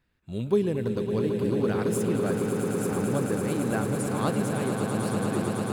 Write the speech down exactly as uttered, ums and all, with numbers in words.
மும்பைல நடந்த கொலைக்கு ஒரு அரசியல்வாதி சம்பந்தமே இல்லாம சாதி சாயத்தை பூசினது